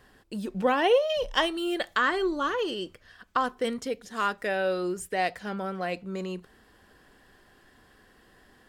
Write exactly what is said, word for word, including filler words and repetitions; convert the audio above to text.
Right? I mean, I like authentic tacos that come on like mini